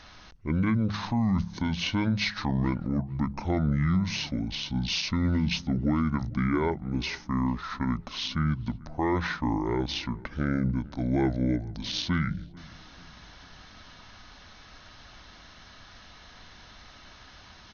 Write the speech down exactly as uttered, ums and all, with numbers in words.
And in truth, this instrument would become useless as soon as the weight of the atmosphere should exceed the pressure ascertained at the level of the sea.